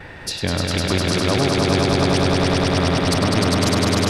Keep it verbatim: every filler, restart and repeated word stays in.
Быть заголовком